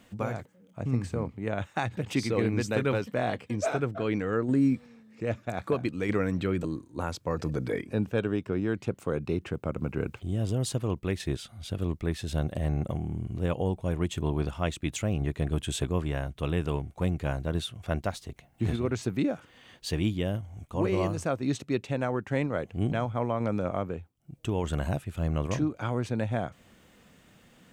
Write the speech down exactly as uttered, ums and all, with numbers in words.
back. I think mm-hmm. so, yeah. I bet you could so get a midnight of, bus back. Instead of going early, yeah. go a bit later and enjoy the last part of the day. And Federico, your tip for a day trip out of Madrid? Yes, there are several places, several places, and, and um, they are all quite reachable with a high-speed train. You can go to Segovia, Toledo, Cuenca. That is fantastic. You can go to Sevilla. Sevilla, Córdoba. Way in the south. It used to be a ten-hour train ride. Mm. Now, how long on the AVE? Two hours and a half, if I'm not wrong. Two hours and a half.